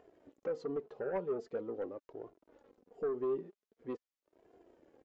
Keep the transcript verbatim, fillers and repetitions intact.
som Italien ska låna på. Och vi, vi